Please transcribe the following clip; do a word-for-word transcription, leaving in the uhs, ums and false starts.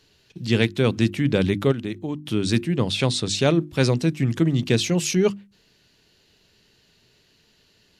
directeur d'études à l'École des hautes études en sciences sociales, présentait une communication sur